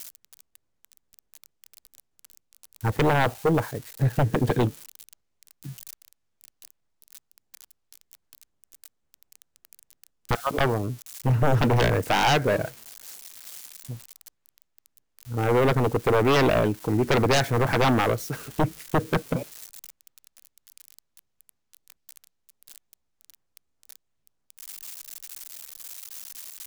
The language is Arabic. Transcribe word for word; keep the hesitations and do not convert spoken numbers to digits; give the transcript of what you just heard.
هتلعب كل حاجة. آه طبعا. ده سعادة يعني. انا عايز اقول لك انا كنت ببيع ال- الكمبيوتر بتاعي عشان اروح اجمع بس.